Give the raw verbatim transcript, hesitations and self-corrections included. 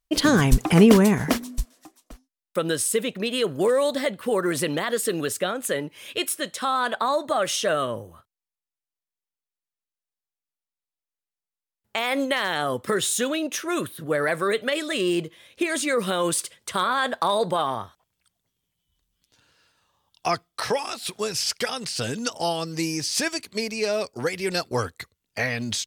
Anytime, anywhere. From the Civic Media World Headquarters in Madison, Wisconsin, it's the Todd Alba Show. And now, pursuing truth wherever it may lead, here's your host, Todd Alba. Across Wisconsin on the Civic Media Radio Network and